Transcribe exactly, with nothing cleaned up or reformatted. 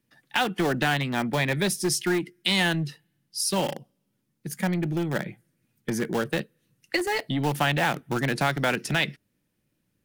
outdoor dining on Buena Vista Street, and Soul. It's coming to Blu-ray. Is it worth it? Is it? You will find out. We're going to talk about it tonight.